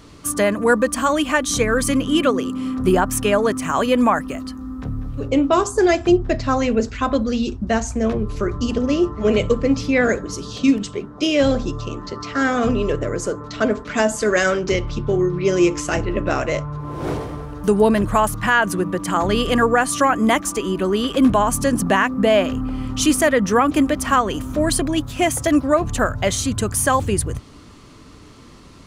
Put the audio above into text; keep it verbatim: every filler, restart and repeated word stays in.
where Batali had shares in Eataly, the upscale Italian market. In Boston, I think Batali was probably best known for Eataly. When it opened here, it was a huge, big deal. He came to town. You know, there was a ton of press around it. People were really excited about it. The woman crossed paths with Batali in a restaurant next to Eataly in Boston's Back Bay. She said a drunken Batali forcibly kissed and groped her as she took selfies with him.